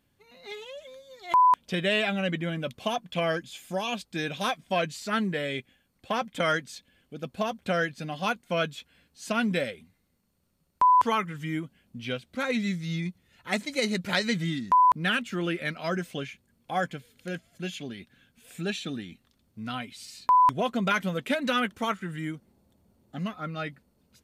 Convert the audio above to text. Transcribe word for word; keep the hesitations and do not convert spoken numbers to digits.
Today I'm going to be doing the Pop-Tarts Frosted Hot Fudge Sundae. Pop-Tarts with the Pop-Tarts and a Hot Fudge Sundae. Product review, just price review. I think I said price review. Naturally and artific artificially, flishily nice. Welcome back to another Ken Dominick product review. I'm not, I'm like